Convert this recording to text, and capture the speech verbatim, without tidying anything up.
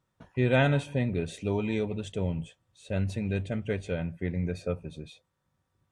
He ran his fingers slowly over the stones, sensing their temperature and feeling their surfaces.